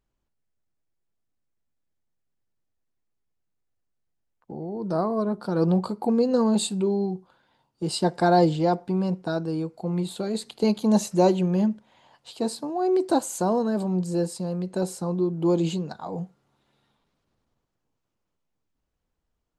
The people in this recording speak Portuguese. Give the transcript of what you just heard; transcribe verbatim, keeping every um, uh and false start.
Pô, da hora, cara. Eu nunca comi não esse do esse acarajé apimentado aí. Eu comi só isso que tem aqui na cidade mesmo. Acho que essa é uma imitação, né? Vamos dizer assim, uma imitação do, do original.